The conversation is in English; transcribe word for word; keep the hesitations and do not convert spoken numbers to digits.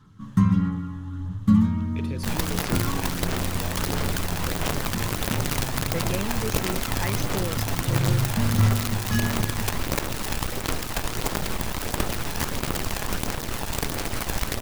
It has The game received high scores on